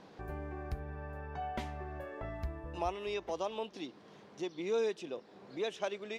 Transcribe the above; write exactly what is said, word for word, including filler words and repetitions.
মাননীয় প্রধানমন্ত্রী যে বিয়ে হয়েছিল, বিয়ের শাড়িগুলি